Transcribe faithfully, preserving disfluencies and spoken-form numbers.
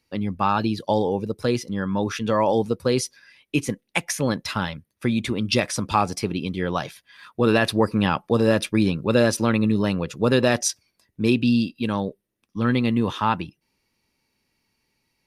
and your body's all over the place and your emotions are all over the place, it's an excellent time for you to inject some positivity into your life, whether that's working out, whether that's reading, whether that's learning a new language, whether that's maybe, you know, learning a new hobby.